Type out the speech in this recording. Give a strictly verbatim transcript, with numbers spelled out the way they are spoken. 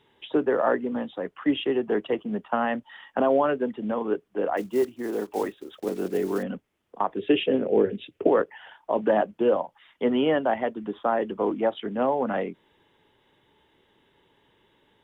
understood their arguments. I appreciated their taking the time, and I wanted them to know that, that I did hear their voices, whether they were in opposition or in support of that bill. In the end, I had to decide to vote yes or no, and I